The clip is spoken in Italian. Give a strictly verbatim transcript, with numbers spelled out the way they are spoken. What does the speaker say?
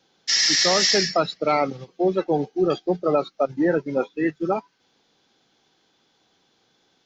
Si tolse il pastrano, lo pose con cura sopra la spalliera di una seggiola